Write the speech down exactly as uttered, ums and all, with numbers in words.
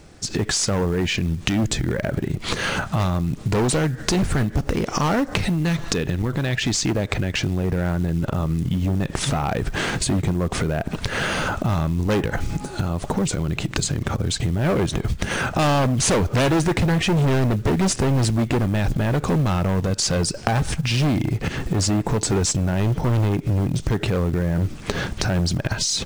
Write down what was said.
acceleration due to gravity. Um, those are different, but they are connected, and we're going to actually see that connection later on in um, Unit five, so you can look for that um, later. Uh, of course I want to keep the same color scheme, I always do. Um, so that is the connection here, and the biggest thing is we get a mathematical model that says F G is equal to this nine point eight newtons per kilogram times mass.